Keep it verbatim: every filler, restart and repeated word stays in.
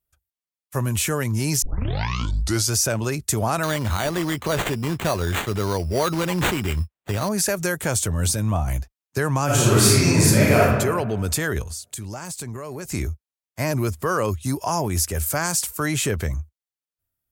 From ensuring easy disassembly to honoring highly requested new colors for their award-winning seating, they always have their customers in mind. Their modular seating is made out of durable materials to last and grow with you. And with Burrow, you always get fast, free shipping.